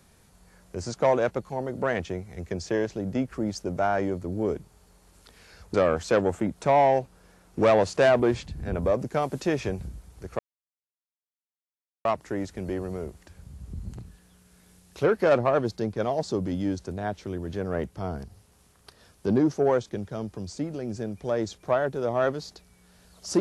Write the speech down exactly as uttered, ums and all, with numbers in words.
This is called epicormic branching and can seriously decrease the value of the wood. They are several feet tall, well established, and above the competition, the crop trees can be removed. Clear-cut harvesting can also be used to naturally regenerate pine. The new forest can come from seedlings in place prior to the harvest.